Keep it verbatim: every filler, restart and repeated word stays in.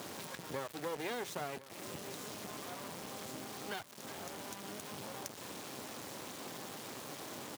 Now if we go to the other side, no.